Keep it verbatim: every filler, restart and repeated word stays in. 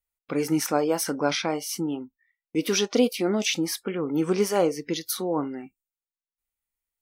— произнесла я, соглашаясь с ним. «Ведь уже третью ночь не сплю, не вылезая из операционной».